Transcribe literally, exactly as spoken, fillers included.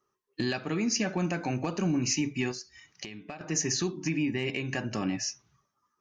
La provincia cuenta con cuatro municipios que en parte se subdivide en cantones.